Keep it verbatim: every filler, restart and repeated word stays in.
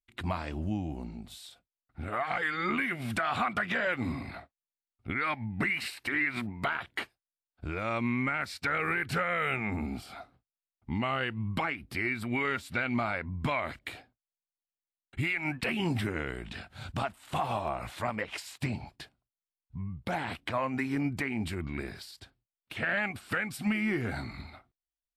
my wounds. I live to hunt again. The beast is back. The master returns. My bite is worse than my bark. Endangered, but far from extinct. Back on the endangered list. Can't fence me in.